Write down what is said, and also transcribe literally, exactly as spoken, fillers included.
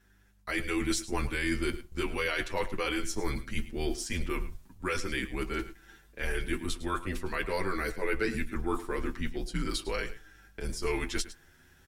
I noticed one day that the way I talked about insulin, people seemed to resonate with it, and it was working for my daughter, and I thought, I bet you could work for other people too this way. And so it just,